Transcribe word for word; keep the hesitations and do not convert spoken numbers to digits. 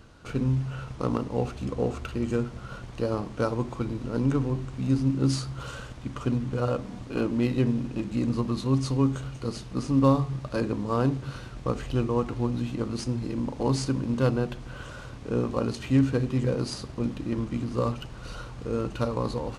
finden, weil man auf die Aufträge der Werbekollegen angewiesen ist. Die Printmedien gehen sowieso zurück, das wissen wir allgemein, weil viele Leute holen sich ihr Wissen eben aus dem Internet, weil es vielfältiger ist und eben, wie gesagt, teilweise auf